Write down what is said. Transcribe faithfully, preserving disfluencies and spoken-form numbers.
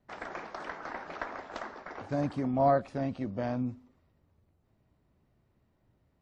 Thank you, Mark. Thank you, Ben.